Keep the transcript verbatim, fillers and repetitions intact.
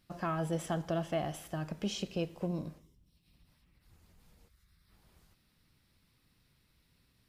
a casa e salto la festa, capisci che com-